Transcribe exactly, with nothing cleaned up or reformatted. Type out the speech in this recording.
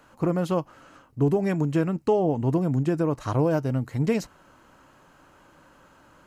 그러면서 노동의 문제는 또 노동의 문제대로 다뤄야 되는 굉장히